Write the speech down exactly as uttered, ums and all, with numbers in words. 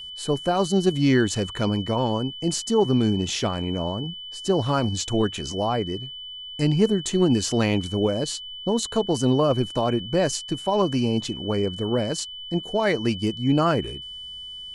So thousands of years have come and gone, and still the moon is shining on, still Hymen's torch is lighted. And hitherto in this land of the West, most couples in love have thought it best to follow the ancient way of the rest and quietly get united.